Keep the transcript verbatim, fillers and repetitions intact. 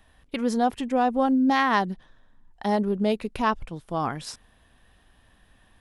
It was enough to drive one mad, and would make a capital farce.